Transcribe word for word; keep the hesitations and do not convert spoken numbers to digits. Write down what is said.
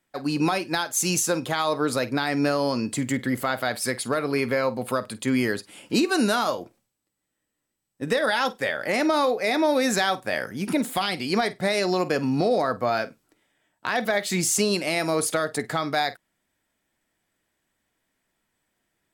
we might not see some calibers like nine mil and two two three five five six readily available for up to two years, even though they're out there. Ammo, ammo is out there. You can find it. You might pay a little bit more, but I've actually seen ammo start to come back